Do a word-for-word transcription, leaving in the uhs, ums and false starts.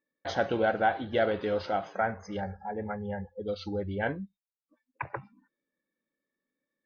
Pasatu behar da hilabete osoa Frantzian, Alemanian edo Suedian?